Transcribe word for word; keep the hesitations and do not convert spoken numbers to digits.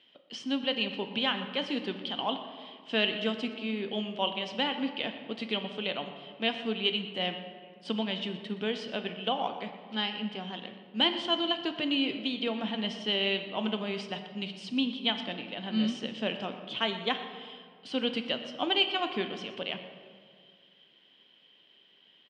snubblade in på Biancas YouTube-kanal. För jag tycker ju om Wahlgrens värld mycket och tycker om att följa dem. Men jag följer inte så många YouTubers överlag. Nej, inte jag heller. Men så hade hon lagt upp en ny video om hennes, ja men de har ju släppt nytt smink ganska nyligen, hennes mm. företag Kaja. Så då tyckte jag att ja men det kan vara kul att se på det.